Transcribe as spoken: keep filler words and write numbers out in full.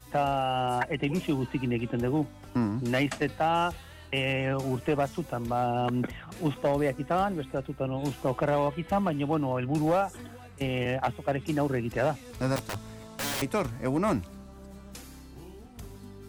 Ta, eta ilusio guztikin egiten dugu. Mm. Naiz eta e, urte batzutan, ba, usta hobeak izan, beste batzutan usta okerragoak izan, baina, bueno, helburua e, azokarekin aurre egitea da. Ederto. Aitor, egunon?